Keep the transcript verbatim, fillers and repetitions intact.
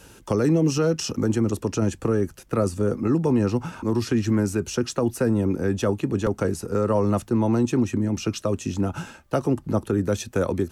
Kolejną rzecz, będziemy rozpoczynać projekt tras w Lubomierzu. Ruszyliśmy z przekształceniem działki, bo działka jest rolna w tym momencie. Musimy ją przekształcić na taką, na której da się te obiekty